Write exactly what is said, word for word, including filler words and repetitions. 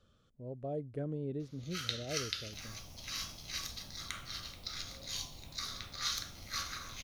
Well, by gummy, it isn't his head either, so